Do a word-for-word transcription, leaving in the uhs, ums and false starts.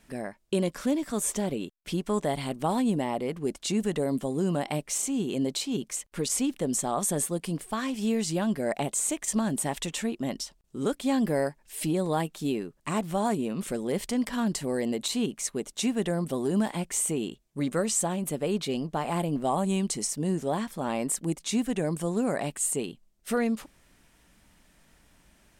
In a clinical study, people that had volume added with Juvederm Voluma X C in the cheeks perceived themselves as looking five years younger at six months after treatment. Look younger, feel like you. Add volume for lift and contour in the cheeks with Juvederm Voluma X C. Reverse signs of aging by adding volume to smooth laugh lines with Juvederm Volure X C. For imp-